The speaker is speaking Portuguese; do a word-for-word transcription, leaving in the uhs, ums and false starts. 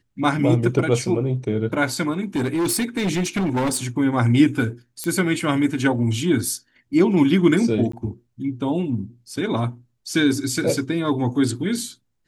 Marmita Marmita pra, pra semana tipo, inteira. pra semana inteira. Eu sei que tem gente que não gosta de comer marmita, especialmente marmita de alguns dias. Eu não ligo nem um Sei. pouco. Então, sei lá. É, Você tem alguma coisa com isso?